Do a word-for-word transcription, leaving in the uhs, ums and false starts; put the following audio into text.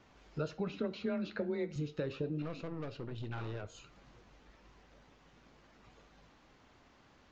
Les construccions que avui existeixen no són les originàries.